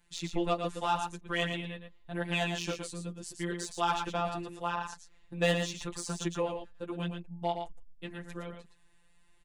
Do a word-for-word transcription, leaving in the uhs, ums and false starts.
She pulled out the flask with brandy in it, and her hand shook so that the spirit splashed about in the flask, and then she took such a gulp that it went bop in her throat.